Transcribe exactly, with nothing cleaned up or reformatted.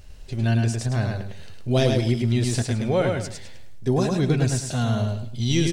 to even understand why we even use certain words. The word we're going to uh, use